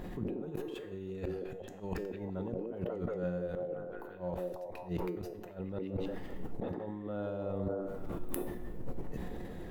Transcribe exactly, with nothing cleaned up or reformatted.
Och du har i och för sig då innan jag började med koreografteknik och sånt där, men, men de